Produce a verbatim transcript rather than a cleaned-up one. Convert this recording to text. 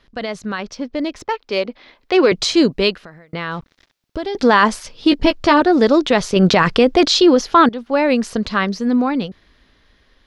but as might have been expected, they were too big for her now. But at last he picked out a little dressing jacket that she was fond of wearing sometimes in the morning.